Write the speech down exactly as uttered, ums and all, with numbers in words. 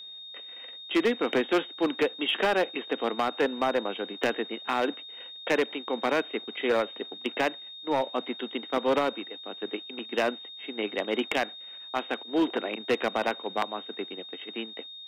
Cei doi profesori spun că mișcarea este formată în mare majoritate din albi, care prin comparație cu ceilalți republicani nu au atitudini favorabile față de imigranți și negri americani, asta cu mult înainte ca Barack Obama să devină președinte.